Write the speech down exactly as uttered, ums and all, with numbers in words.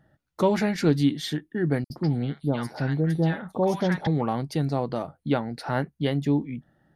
高山社记是日本著名养蚕专家高山长五郎建造的养蚕研究与